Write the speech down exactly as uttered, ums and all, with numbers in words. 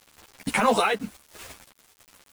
Ich kann auch reiten.